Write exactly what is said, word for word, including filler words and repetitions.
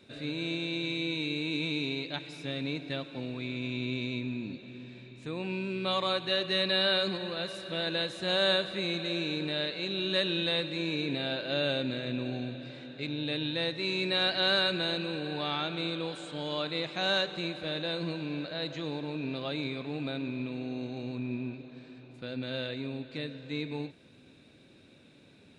في أحسن تقويم ثم رددناه أسفل سافلين إلا الذين آمنوا إلا الذين آمنوا وعملوا الصالحات فلهم أجر غير ممنون فما يكذبك